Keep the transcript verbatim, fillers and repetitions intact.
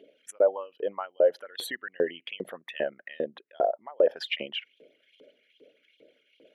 that I love in my life that are super nerdy came from Tim, and uh, my life has changed.